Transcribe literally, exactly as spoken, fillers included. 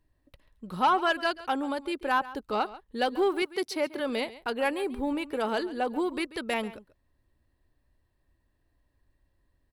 घ वर्गक अनुमति प्राप्त कऽ लघु वित्त क्षेत्रमे अग्रणी भूमिक रहल लघु वित्त बैंक।